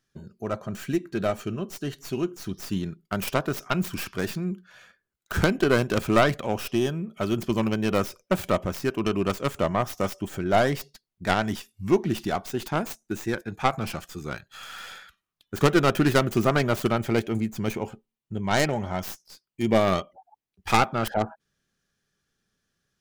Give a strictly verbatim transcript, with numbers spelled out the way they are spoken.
oder Konflikte dafür nutzt, dich zurückzuziehen, anstatt es anzusprechen, könnte dahinter vielleicht auch stehen, also insbesondere wenn dir das öfter passiert oder du das öfter machst, dass du vielleicht gar nicht wirklich die Absicht hast, bisher in Partnerschaft zu sein. Es könnte natürlich damit zusammenhängen, dass du dann vielleicht irgendwie zum Beispiel auch eine Meinung hast über Partnerschaft.